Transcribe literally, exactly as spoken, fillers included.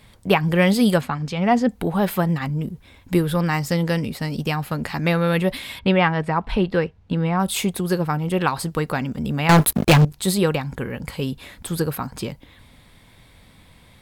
两个人是一个房间，但是不会分男女，比如说男生跟女生一定要分开，没有没有，就你们两个只要配对，你们要去住这个房间，就老师不会管你们，你们要两就是有两个人可以住这个房间。